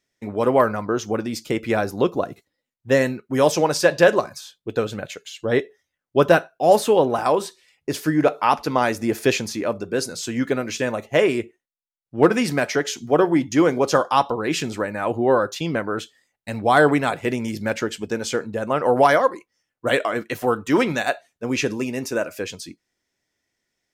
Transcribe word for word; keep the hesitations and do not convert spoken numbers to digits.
what do our numbers, what do these K P Is look like? Then we also want to set deadlines with those metrics, right? What that also allows is for you to optimize the efficiency of the business. So you can understand like, hey, what are these metrics? What are we doing? What's our operations right now? Who are our team members? And why are we not hitting these metrics within a certain deadline? Or why are we, right? If we're doing that, then we should lean into that efficiency.